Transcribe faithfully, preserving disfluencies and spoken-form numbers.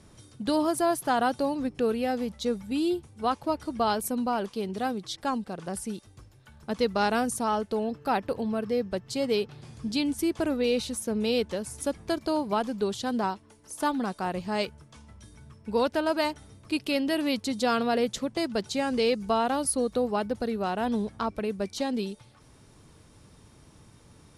ਦੋ ਹਜ਼ਾਰ ਸਤਾਰਾਂ ਤੋਂ ਵਿਕਟੋਰੀਆ ਵਿੱਚ ਵੀਹ ਵੱਖ-ਵੱਖ ਬਾਲ ਸੰਭਾਲ ਕੇਂਦਰਾਂ ਵਿੱਚ ਕੰਮ ਕਰਦਾ ਸੀ ਅਤੇ ਬਾਰਾਂ ਸਾਲ ਤੋਂ ਘੱਟ ਉਮਰ ਦੇ ਬੱਚੇ ਦੇ ਜਿਨਸੀ ਪ੍ਰਵੇਸ਼ ਸਮੇਤ ਸੱਤਰ ਤੋਂ ਵੱਧ ਦੋਸ਼ਾਂ ਦਾ ਸਾਹਮਣਾ ਕਰ ਰਿਹਾ ਹੈ। ਗੌਰਤਲਬ ਹੈ ਕਿ ਕੇਂਦਰ ਵਿੱਚ ਜਾਣ ਵਾਲੇ ਛੋਟੇ ਬੱਚਿਆਂ ਦੇ ਬਾਰਾਂ ਸੌ ਤੋਂ ਵੱਧ ਪਰਿਵਾਰਾਂ ਨੂੰ ਆਪਣੇ ਬੱਚਿਆਂ ਦੀ